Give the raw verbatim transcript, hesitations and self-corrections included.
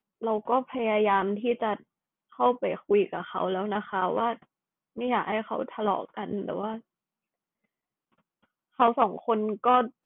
เราก็พยายามที่จะเข้าไปคุยกับเขาแล้วนะคะ ว่าไม่อยากให้เขาทะเลาะกัน แต่ว่าเขาสองคนก็